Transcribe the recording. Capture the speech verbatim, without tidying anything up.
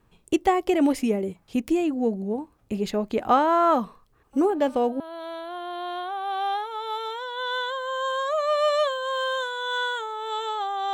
Itakĩrĩ mũciarĩ, Hiti yaigua ũguo, ĩgĩcokia, "Oh, no anga thoguo."